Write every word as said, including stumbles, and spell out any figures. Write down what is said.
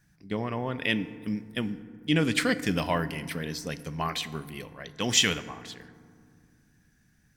going on. And, and, and, you know, the trick to the horror games, right, is like the monster reveal, right? Don't show the monster.